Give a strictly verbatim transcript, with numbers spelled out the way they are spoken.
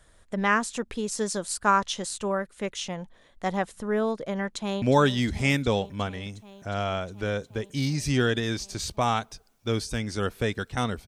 the masterpieces of Scotch historic fiction that have thrilled, entertained. The more you handle money, uh, the the easier it is to spot those things that are fake or counterfeit.